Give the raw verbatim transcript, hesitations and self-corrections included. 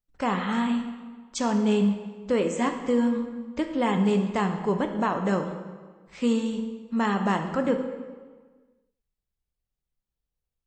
Cả hai. Cho nên, tuệ giác tương, tức là nền tảng của bất bạo động. Khi mà bạn có được